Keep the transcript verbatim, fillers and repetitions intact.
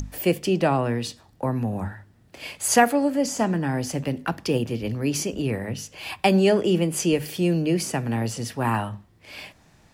fifty dollars or more. Several of the seminars have been updated in recent years, and you'll even see a few new seminars as well.